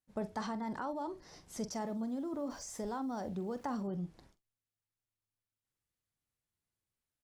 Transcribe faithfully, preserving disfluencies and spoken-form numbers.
pertahanan awam secara menyeluruh selama dua tahun.